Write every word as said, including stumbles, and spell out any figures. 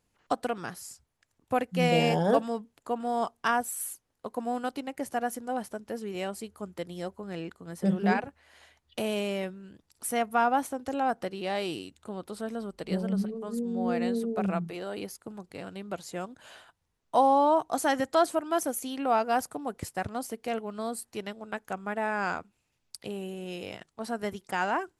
otro más, porque Ya. como, como has, o como uno tiene que estar haciendo bastantes videos y contenido con el, con el Ujú. celular, em, se va bastante la batería y como tú sabes, las baterías de los iPhones mueren súper Mm. rápido y es como que una inversión. O, o sea, de todas formas, así lo hagas como externo. Sé que algunos tienen una cámara, eh, o sea, dedicada.